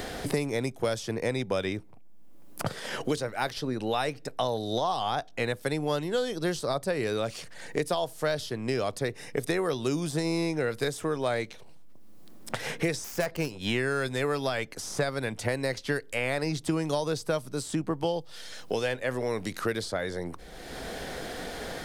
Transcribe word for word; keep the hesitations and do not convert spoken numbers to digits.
Thing, any question, anybody, which I've actually liked a lot. And if anyone, you know, there's, I'll tell you, like, it's all fresh and new. I'll tell you, if they were losing or if this were like his second year and they were like seven and ten next year and he's doing all this stuff at the Super Bowl, well, then everyone would be criticizing.